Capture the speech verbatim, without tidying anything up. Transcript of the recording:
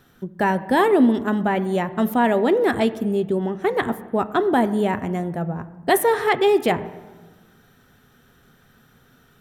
gagarumin ambaliya. An fara wannan aikin ne domin hana afkuwar ambaliya a nan gaba. Ƙasar Haɗeja